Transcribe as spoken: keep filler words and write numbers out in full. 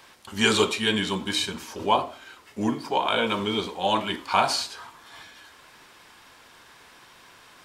Wir sortieren die so ein bisschen vor und vor allem, damit es ordentlich passt,